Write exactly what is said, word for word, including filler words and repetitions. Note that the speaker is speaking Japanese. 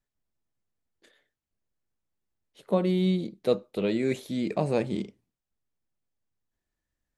光だったら夕日、朝日。